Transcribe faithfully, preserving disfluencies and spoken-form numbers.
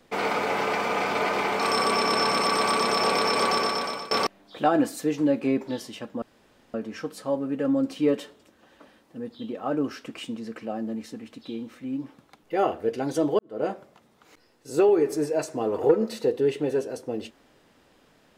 Kleines Zwischenergebnis, ich habe mal die Schutzhaube wieder montiert, damit mir die Alustückchen, diese kleinen, da nicht so durch die Gegend fliegen. Ja, wird langsam rund, oder? So, jetzt ist es erstmal rund, der Durchmesser ist erstmal nicht